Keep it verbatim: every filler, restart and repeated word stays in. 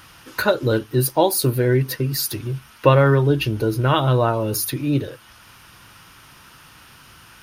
Cutlet is also very tasty, but our religion does not allow us to eat it.